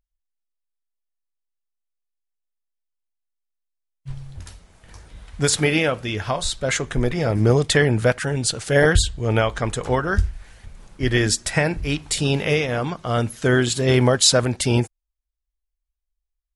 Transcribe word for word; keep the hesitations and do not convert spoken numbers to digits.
This meeting of the House Special Committee on Military and Veterans Affairs will now come to order. It is ten eighteen a m on Thursday, March seventeenth,